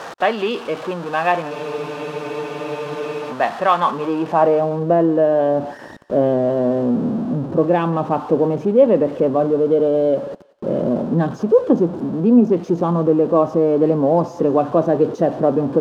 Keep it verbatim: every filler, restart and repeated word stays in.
stai lì e quindi magari mi... beh, però no, mi devi fare un bel eh, un programma fatto come si deve, perché voglio vedere eh, innanzitutto se, dimmi se ci sono delle cose, delle mostre, qualcosa che c'è proprio in